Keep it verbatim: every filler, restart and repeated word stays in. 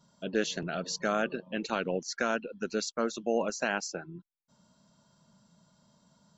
edition of Scud entitled Scud the Disposable Assassin.